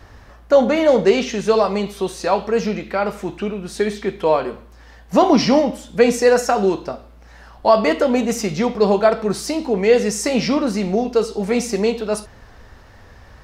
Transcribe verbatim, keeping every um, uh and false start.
Também não deixe o isolamento social prejudicar o futuro do seu escritório. Vamos juntos vencer essa luta. A O A B também decidiu prorrogar por cinco meses sem juros e multas o vencimento das